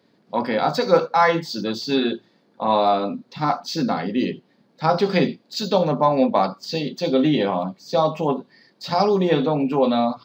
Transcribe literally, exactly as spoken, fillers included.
OK 啊，这个 I 指的是呃它是哪一列，它就可以自动的帮我们把这这个列啊是要做插入列的动作呢，